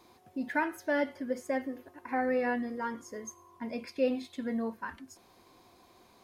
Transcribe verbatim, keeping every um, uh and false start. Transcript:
He transferred to the seventh Haryana Lancers and exchanged to the Northants.